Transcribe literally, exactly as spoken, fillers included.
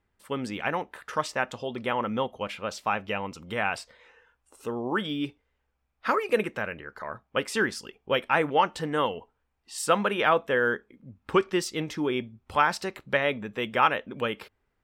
flimsy. I don't trust that to hold a gallon of milk, much less five gallons of gas. Three, how are you going to get that into your car? Like, seriously. Like, I want to know. Somebody out there put this into a plastic bag that they got it, like,